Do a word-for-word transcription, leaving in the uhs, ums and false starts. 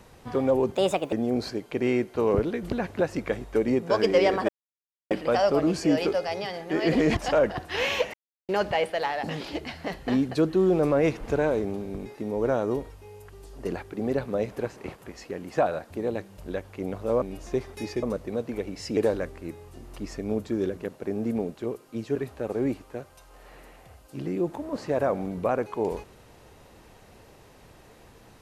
Una botella que tenía un secreto, las clásicas historietas. Vos que te veías más reflejado con Isidorito Cañones, ¿no? Exacto. Nota esa la... Y yo tuve una maestra en último grado, de las primeras maestras especializadas, que era la, la que nos daba en sexto y séptimo matemáticas y sí, era la que quise mucho y de la que aprendí mucho. Y yo era esta revista y le digo, ¿cómo se hará un barco